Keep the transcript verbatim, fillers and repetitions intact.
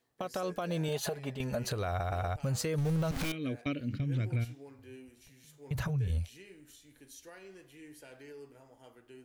पातालपानीनि सोरगिदिं ओनसोला मोनसे मुंदांखा लावखार ओंखाम जाग्रा थावनि